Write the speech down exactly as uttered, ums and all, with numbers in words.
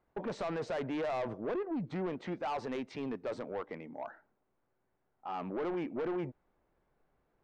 focus on this idea of what did we do in two thousand eighteen that doesn't work anymore? Um, what do we, what do we